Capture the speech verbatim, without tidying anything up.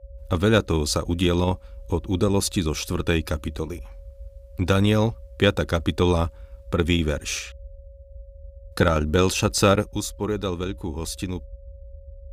A veľa toho sa udialo od udalosti zo štvrtej kapitoly. Daniel, piata kapitola, prvý verš. Kráľ Belšacar usporiadal veľkú hostinu